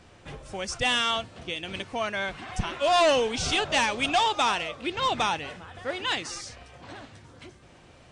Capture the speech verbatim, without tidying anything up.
Force down, getting him in the corner. Time. Oh, we shield that. We know about it. We know about it. Very nice.